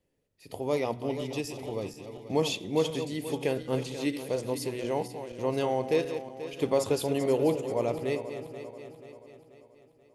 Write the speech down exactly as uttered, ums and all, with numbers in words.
C'est trop vague, un bon D J, c'est trop vague. Moi, je, moi, je te dis, il faut qu'un un D J qui fasse danser les gens. J'en ai un en tête. Je te passerai son numéro, tu pourras l'appeler.